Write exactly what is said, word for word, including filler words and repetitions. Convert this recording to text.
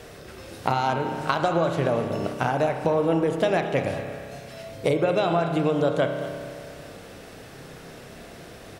আর আধা পাওয়া সেটা ওজন না, আর এক পাওয়া ওজন বেচতাম এক টাকা। এইভাবে আমার জীবনযাত্রা